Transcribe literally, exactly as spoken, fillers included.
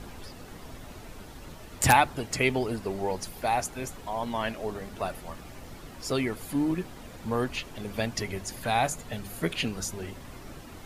Tap the Table is the world's fastest online ordering platform. Sell your food, merch, and event tickets fast and frictionlessly